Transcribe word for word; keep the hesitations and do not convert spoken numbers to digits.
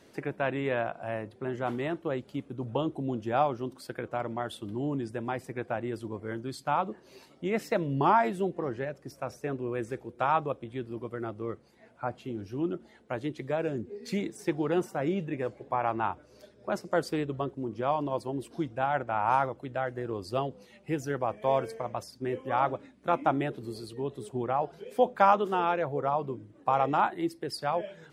Secretaria é, de Planejamento, a equipe do Banco Mundial, junto com o secretário Márcio Nunes, demais secretarias do governo do estado. E esse é mais um projeto que está sendo executado a pedido do governador Ratinho Júnior, para a gente garantir segurança hídrica para o Paraná. Com essa parceria do Banco Mundial, nós vamos cuidar da água, cuidar da erosão, reservatórios para abastecimento de água, tratamento dos esgotos rural, focado na área rural do Paraná, em especial